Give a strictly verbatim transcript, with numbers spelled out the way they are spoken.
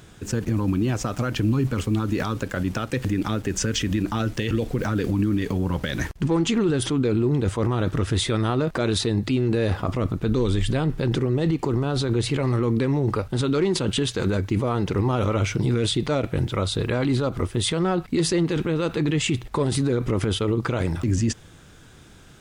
țări în România, să atragem noi personal de altă calitate din alte țări și din alte locuri ale Uniunii Europene. După un ciclu destul de lung de formare profesională, care se întinde aproape pe douăzeci de ani, pentru un medic urmează găsirea unui loc de muncă. Însă dorința acestea de a activa într-un mare oraș universitar pentru a se realiza profesional este interpretată greșit, consideră profesorul Craina. Există